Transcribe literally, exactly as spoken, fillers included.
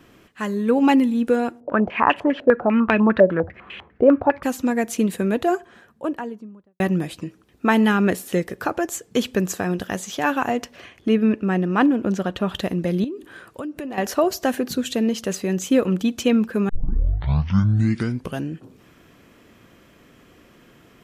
Hallo meine Liebe und herzlich willkommen bei Mutterglück, dem Podcast-Magazin für Mütter und alle, die Mutter werden möchten. Mein Name ist Silke Koppitz, ich bin zweiunddreißig Jahre alt, lebe mit meinem Mann und unserer Tochter in Berlin und bin als Host dafür zuständig, dass wir uns hier um die Themen kümmern, die Nägeln brennen.